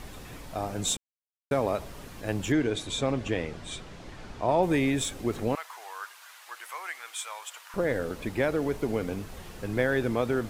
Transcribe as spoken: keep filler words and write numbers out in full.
uh, and Zealot, and Judas, the son of James. All these, with one accord, were devoting themselves to prayer together with the women, and Mary, the mother of